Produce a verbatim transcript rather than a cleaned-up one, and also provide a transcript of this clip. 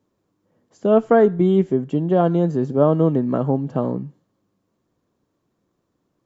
Stir Fried Beef with Ginger Onions is well known in my hometown